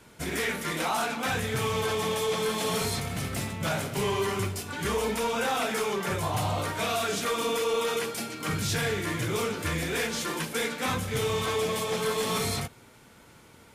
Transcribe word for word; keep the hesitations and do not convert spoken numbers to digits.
رفيع المليون مقبول يوم ورا يوم معاك عجول كل شي يقول غير نشوفك كامبيون